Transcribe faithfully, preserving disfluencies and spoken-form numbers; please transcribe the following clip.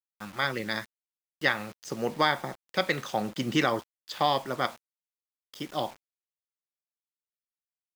มากเลยนะอย่างสมมุติว่าแบบถ้าเป็นของกินที่เราชอบแล้วแบบคิดออก